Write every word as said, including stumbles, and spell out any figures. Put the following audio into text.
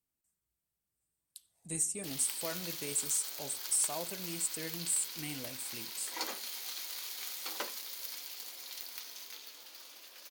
These units formed the basis of Southeastern's mainline fleet.